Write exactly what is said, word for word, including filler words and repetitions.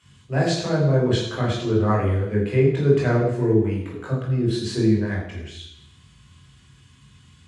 Last time I was Constable in Narnia, there came to the town for a week a company of Sicilian actors.